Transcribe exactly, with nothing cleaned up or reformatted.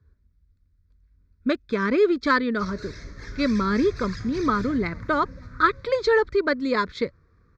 મેં ક્યારેય વિચાર્યું નહોતું કે મારી કંપની મારું લેપટોપ આટલી ઝડપથી બદલી આપશે.